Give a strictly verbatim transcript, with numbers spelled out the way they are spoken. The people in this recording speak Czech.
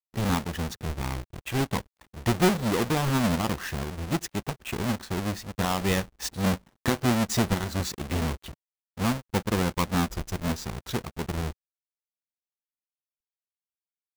té náboženské války. Čili to dvojí obléhání Marošel vždycky tak či onak souvisí právě s tím katolíci versus idioti. No, poprvé patnáct set sedmdesát tři a podruhé